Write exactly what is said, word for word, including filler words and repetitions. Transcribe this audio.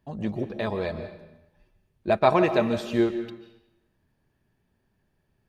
du groupe R E M. La parole est à Monsieur